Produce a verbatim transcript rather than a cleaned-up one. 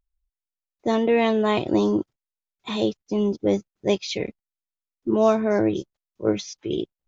Thunder and Lightning hastened with Lictor, more hurried for speed.